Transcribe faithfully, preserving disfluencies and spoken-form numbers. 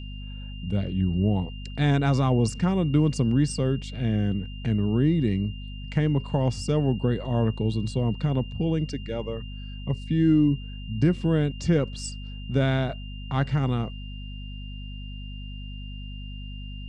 that you want. And as I was kind of doing some research and and reading, I came across several great articles, and so I'm kind of pulling together a few different tips that I kind of